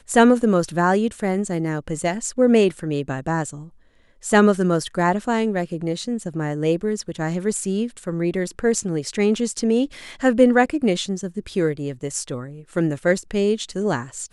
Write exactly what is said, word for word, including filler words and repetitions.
Some of the most valued friends I now possess were made for me by Basil. Some of the most gratifying recognitions of my labors which I have received from readers personally strangers to me have been recognitions of the purity of this story, from the first page to the last.